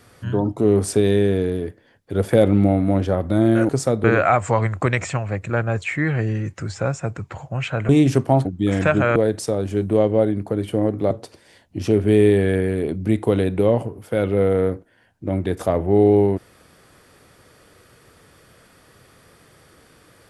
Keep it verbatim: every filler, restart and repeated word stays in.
Hmm. Donc, euh, c'est refaire mon, mon jardin, que ça donne. Euh, avoir une connexion avec la nature et tout ça, ça te branche alors. Oui, je pense bien, Faire, je euh, dois être ça. Je dois avoir une connexion de la... Je vais euh, bricoler dehors, faire euh, donc des travaux.